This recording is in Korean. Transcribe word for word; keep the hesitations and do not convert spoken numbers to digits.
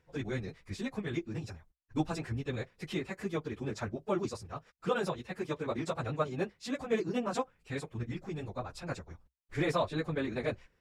들이 모여있는 그 실리콘밸리 은행이잖아요. 높아진 금리 때문에 특히 테크 기업들이 돈을 잘 못 벌고 있었습니다. 그러면서 이 테크 기업들과 밀접한 연관이 있는 실리콘밸리 은행마저 계속 돈을 잃고 있는 것과 마찬가지였고요. 그래서 실리콘밸리 은행은